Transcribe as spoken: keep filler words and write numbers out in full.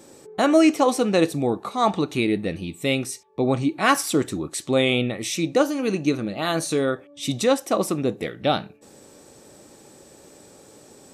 Emily tells him that it's more complicated than he thinks, but when he asks her to explain, she doesn't really give him an answer, she just tells him that they're done.